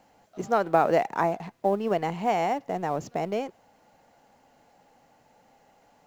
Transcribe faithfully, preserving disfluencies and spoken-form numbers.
It's not about that I only when I have then I will spend it